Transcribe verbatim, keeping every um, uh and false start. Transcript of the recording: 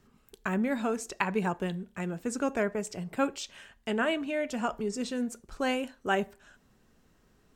I'm your host, Abby Halpin. I'm a physical therapist and coach, and I am here to help musicians play life